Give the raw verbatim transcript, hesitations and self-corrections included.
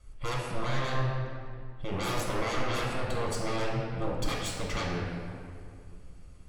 Half ran, he raised the long rifle to its line and touched the trigger.